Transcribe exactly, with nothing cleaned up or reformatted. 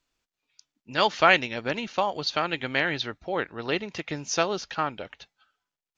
No finding of any fault was found in Gomery's report relating to Kinsella's conduct.